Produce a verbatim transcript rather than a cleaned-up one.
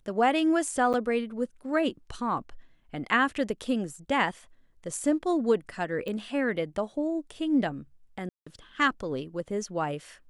The wedding was celebrated with great pomp, and after the king's death, the simple woodcutter inherited the whole kingdom and lived happily with his wife.